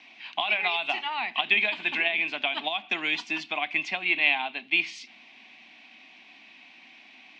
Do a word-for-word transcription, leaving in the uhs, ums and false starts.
I don't either. I do go for the Dragons. I don't like the Roosters, but I can tell you now that this